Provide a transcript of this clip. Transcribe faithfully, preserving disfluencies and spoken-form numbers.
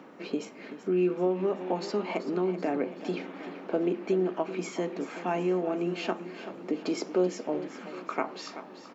His revolver also had no directive permitting officers to fire warning shots to disperse of crowds.